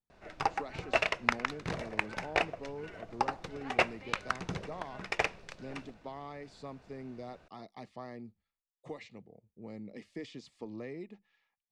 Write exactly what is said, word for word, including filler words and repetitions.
freshest moment, whether it's on the boat or directly when they get back to dock, than to buy something that I, I find questionable. When a fish is filleted,